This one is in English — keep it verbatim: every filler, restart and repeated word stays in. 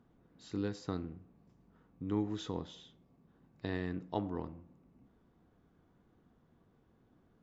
Selsun Novosource and Omron